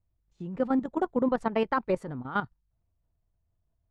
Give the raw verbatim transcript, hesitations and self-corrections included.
இங்க வந்து கூட குடும்ப சண்டையத்தான் பேசணுமா?